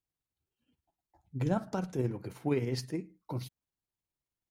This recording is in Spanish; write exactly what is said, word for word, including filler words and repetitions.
Gran parte de lo que fue este constituye